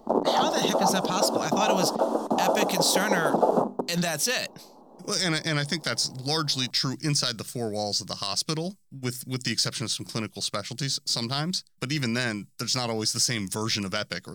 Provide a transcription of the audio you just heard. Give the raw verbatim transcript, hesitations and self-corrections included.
How the heck is that possible? I thought it was Epic and Cerner, and that's it. Well, and, and I think that's largely true inside the four walls of the hospital, with, with the exception of some clinical specialties sometimes. But even then, there's not always the same version of Epic or